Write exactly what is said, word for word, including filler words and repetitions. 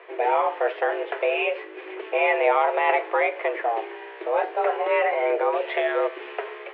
bell for certain speeds, and the automatic brake control. So let's go ahead and go to